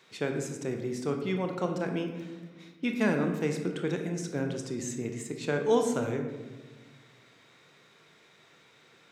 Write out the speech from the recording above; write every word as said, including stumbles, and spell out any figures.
Show, this is David Eastaugh. If you want to contact me, you can on Facebook, Twitter, Instagram, just do C eighty-six show. Also,